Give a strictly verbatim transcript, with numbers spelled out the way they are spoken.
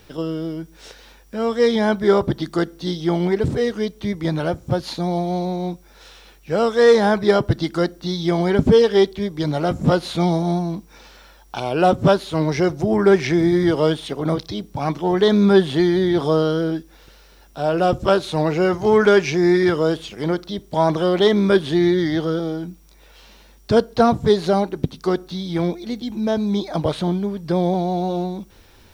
J'aurais un beau petit cotillon et le ferais-tu bien à la façon. J'aurais un bien petit cotillon et le ferais-tu bien à la façon. À la façon, je vous le jure, sur nos petits prendront les mesures. À la façon, je vous le jure, sur nos petits prendront les mesures. Tout en faisant le petit cotillon, il est dit, mamie, embrassons-nous donc.